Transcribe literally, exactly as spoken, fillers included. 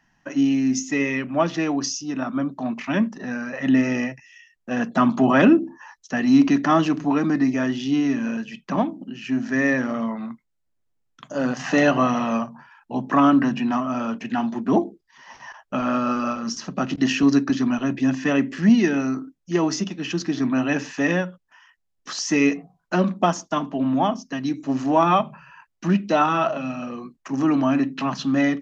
Et c'est, moi, j'ai aussi la même contrainte. Euh, elle est euh, temporelle. C'est-à-dire que quand je pourrais me dégager euh, du temps, je vais euh, euh, faire euh, reprendre du, euh, du Nambudo. Euh, ça fait partie des choses que j'aimerais bien faire. Et puis, euh, il y a aussi quelque chose que j'aimerais faire. C'est un passe-temps pour moi, c'est-à-dire pouvoir plus tard euh, trouver le moyen de transmettre